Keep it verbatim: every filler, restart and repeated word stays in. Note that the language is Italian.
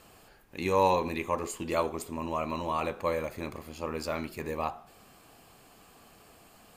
Io mi ricordo studiavo questo manuale, manuale, poi alla fine il professore all'esame mi chiedeva